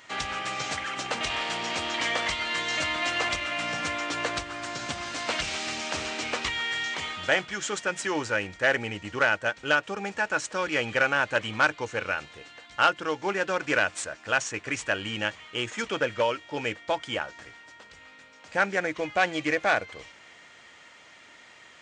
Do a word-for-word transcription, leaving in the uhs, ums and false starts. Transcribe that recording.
Ben più sostanziosa in termini di durata, la tormentata storia ingranata di Marco Ferrante, altro goleador di razza, classe cristallina e fiuto del gol come pochi altri. Cambiano i compagni di reparto.